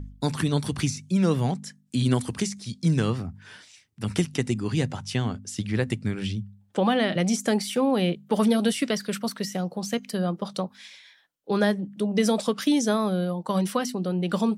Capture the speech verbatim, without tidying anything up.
entre une entreprise innovante et une entreprise qui innove. Dans quelle catégorie appartient Ségula Technologies ? Pour moi, la, la distinction, et pour revenir dessus, parce que je pense que c'est un concept important. On a donc des entreprises, hein, euh, encore une fois, si on donne des grandes